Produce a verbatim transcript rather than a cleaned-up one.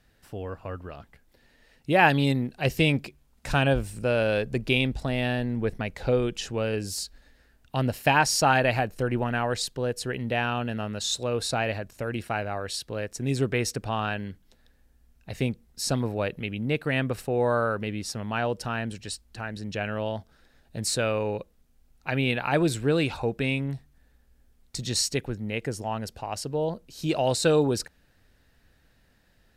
for Hard Rock? Yeah, I mean, I think kind of the the game plan with my coach was on the fast side, I had thirty-one hour splits written down, and on the slow side, I had thirty-five hour splits. And these were based upon, I think, some of what maybe Nick ran before, or maybe some of my old times, or just times in general. And so, I mean, I was really hoping to just stick with Nick as long as possible. He also was